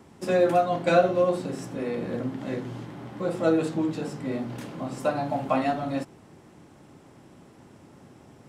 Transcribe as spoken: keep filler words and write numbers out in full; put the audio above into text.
Hermano Carlos, este, eh, pues radio escuchas que nos están acompañando en este